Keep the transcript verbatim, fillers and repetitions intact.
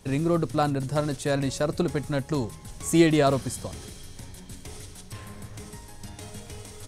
Ring road plan నిర్ధారణ చేయాలని షరతులు పెట్టినట్లు సిఐడి ఆరోపిస్తోంది.